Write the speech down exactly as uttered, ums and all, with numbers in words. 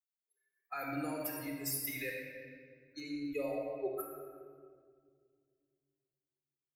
I'm not interested in your book.